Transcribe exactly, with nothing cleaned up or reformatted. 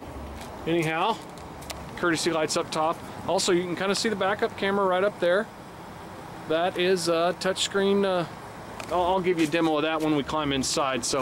Anyhow, courtesy lights up top. Also, you can kind of see the backup camera right up there. That is a touchscreen. Uh, I'll, I'll give you a demo of that when we climb inside. So